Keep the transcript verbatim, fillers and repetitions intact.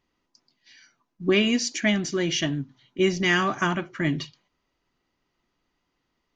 Way's translation is now out of print.